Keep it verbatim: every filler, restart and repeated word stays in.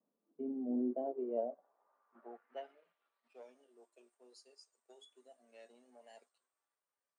In Moldavia, Bogdan joined local forces opposed to the Hungarian monarchy.